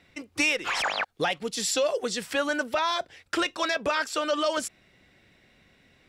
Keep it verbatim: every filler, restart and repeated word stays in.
in theaters. Like what you saw? Was you feeling the vibe? Click on that box on the low and